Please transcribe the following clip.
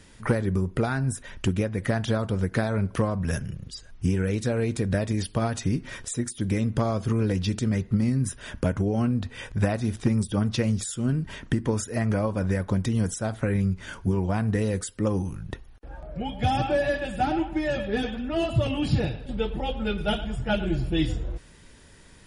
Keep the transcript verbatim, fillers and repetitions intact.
credible plans to get the country out of the current problems. He reiterated that his party seeks to gain power through legitimate means, but warned that if things don't change soon, people's anger over their continued suffering will one day explode. Mugabe and the ZANU-P F have no solution to the problems that this country is facing.